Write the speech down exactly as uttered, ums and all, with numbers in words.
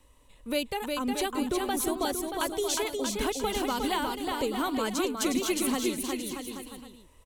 Waiter आमच्या कुटुंबासोबत अतिशय उद्धटपणे वागला तेव्हा माझी चिडचिड झाली.